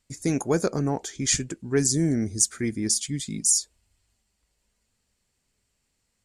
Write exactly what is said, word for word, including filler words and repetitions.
think whether or not he should resume his previous duties.